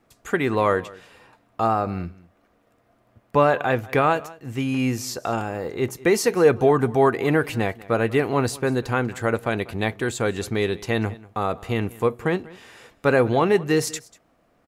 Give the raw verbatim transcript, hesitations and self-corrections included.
It's pretty large. Um, but I've got these, uh, it's basically a board-to-board interconnect, but I didn't want to spend the time to try to find a connector, so I just made a ten uh, pin footprint. But I wanted this to